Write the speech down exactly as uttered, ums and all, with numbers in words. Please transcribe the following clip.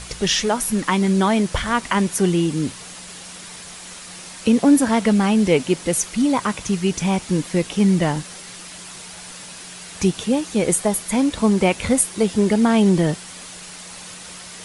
beschlossen, einen neuen Park anzulegen. In unserer Gemeinde gibt es viele Aktivitäten für Kinder. Die Kirche ist das Zentrum der christlichen Gemeinde.